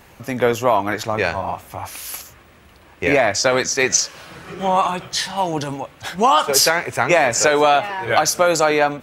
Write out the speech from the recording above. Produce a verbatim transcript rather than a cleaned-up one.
Something goes wrong, and it's like, yeah. oh, for f yeah. yeah. So it's it's. What I told him. What? What? So it's, it's angry. Yeah. So uh, yeah. I suppose I um